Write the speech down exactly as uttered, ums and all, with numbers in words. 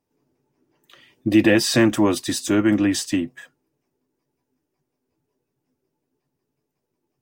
The descent was disturbingly steep.